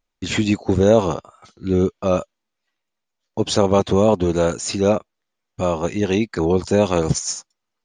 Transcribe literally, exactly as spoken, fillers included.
Il fut découvert le à Observatoire de la Silla par Eric Walter Elst.